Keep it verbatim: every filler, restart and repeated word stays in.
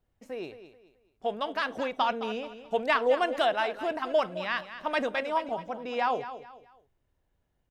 สิผมต้องการคุยตอนนี้ผมอยากรู้มันเกิดอะไรขึ้นทั้งหมดเนี้ยทำไมถึงเป็นที่ห้องผมคนเดียว